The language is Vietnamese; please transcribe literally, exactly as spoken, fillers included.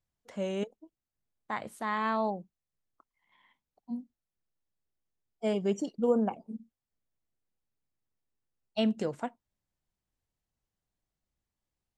Thế tại sao? Thề với chị luôn là em kiểu phát